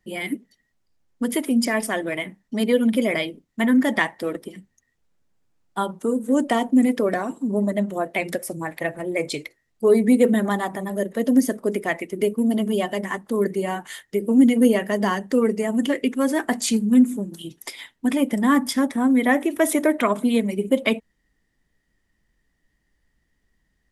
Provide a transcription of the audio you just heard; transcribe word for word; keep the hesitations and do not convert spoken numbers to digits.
है। मुझसे तीन चार साल बड़े हैं। मेरी और उनकी लड़ाई, मैंने उनका दांत तोड़ दिया। अब वो दांत मैंने तोड़ा, वो मैंने बहुत टाइम तक संभाल के रखा, लेजिट। कोई भी मेहमान आता ना घर पे तो मैं सबको दिखाती थी, देखो मैंने भैया का दांत तोड़ दिया, देखो मैंने भैया का दांत तोड़ दिया। मतलब it was a achievement for me. मतलब इतना अच्छा था मेरा कि बस ये तो ट्रॉफी है मेरी। फिर